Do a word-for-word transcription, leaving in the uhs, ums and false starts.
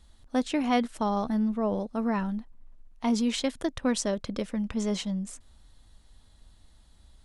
Let your head fall and roll around as you shift the torso to different positions.